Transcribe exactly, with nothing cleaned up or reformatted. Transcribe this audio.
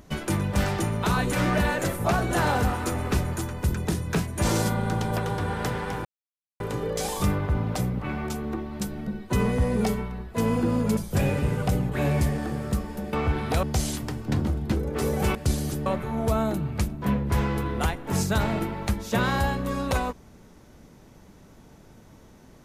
Are you ready for love? Sun, shine your love.